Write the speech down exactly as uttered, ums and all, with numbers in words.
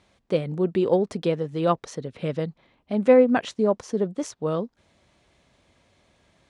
then would be altogether the opposite of heaven, and very much the opposite of this world.